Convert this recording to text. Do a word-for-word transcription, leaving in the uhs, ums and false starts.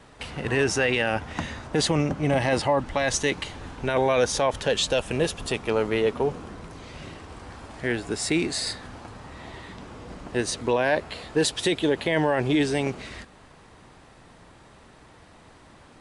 It is a, uh, this one, you know, has hard plastic, not a lot of soft touch stuff in this particular vehicle. Here's the seats. It's black. This particular camera I'm using